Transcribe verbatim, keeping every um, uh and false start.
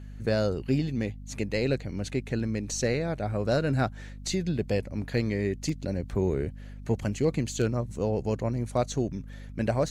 været rigeligt med skandaler, kan man måske ikke kalde det, men sager. Der har jo været den her titeldebat omkring øh, titlerne på, øh, på prins Joachims sønner, hvor, hvor dronningen fratog dem. Men der har også